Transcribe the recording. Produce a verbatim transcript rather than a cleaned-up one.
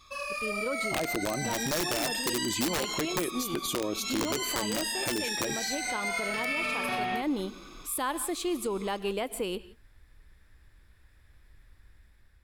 I, for one, have no doubt that it was your quick wits that saw us delivered from that hellish place. मध्ये काम करणाऱ्या शास्त्रज्ञांनी सार्सशी जोडला गेल्याचे